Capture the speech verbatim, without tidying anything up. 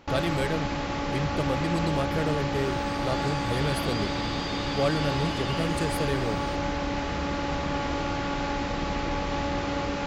కానీ మేడం, ఇంతమంది ముందు మాట్లాడాలంటే నాకు భయం వేస్తుంది. వాళ్ళు నన్ను ఎగతాళి చేస్తారేమో.